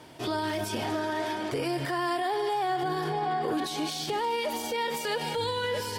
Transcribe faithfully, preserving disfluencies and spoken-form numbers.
Платье, ты королева, учащает сердце пульс.